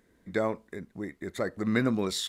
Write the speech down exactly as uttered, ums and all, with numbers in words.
don't, it, we, it's like the minimalist